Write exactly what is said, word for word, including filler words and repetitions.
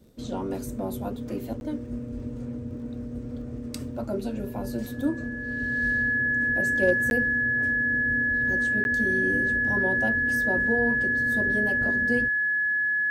Genre, merci, bonsoir, tout est fait, là. C'est pas comme ça que je veux faire ça du tout. Parce que, tu sais, je veux qu'il, je veux prendre mon temps pour qu'il soit beau, que tout soit bien accordé.